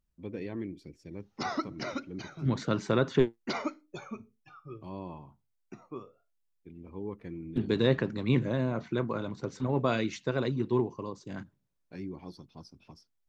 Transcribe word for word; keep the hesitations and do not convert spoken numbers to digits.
بدأ يعمل مسلسلات أكتر من أفلام بكتير. مسلسلات في آه اللي هو كان البداية كانت جميلة، آه، أفلام ولا مسلسل، هو بقى يشتغل أي دور وخلاص يعني. أيوه، حصل حصل حصل